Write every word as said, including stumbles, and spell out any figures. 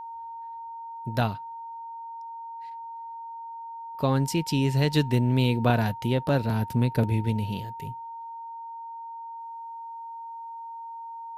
दा। कौन सी चीज़ है जो दिन में एक बार आती है पर रात में कभी भी नहीं आती?